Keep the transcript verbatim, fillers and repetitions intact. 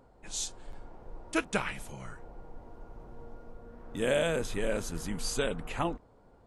to die for. Yes, yes, as you've said, count